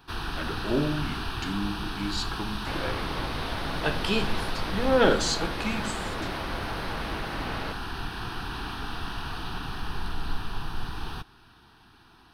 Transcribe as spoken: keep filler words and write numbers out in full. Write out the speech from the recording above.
and all you do is complain. A gift? Yes, a gift.